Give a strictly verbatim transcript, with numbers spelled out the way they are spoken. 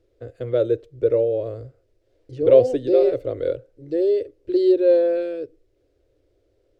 en väldigt bra, ja, bra sida det, framöver. Det blir... Eh,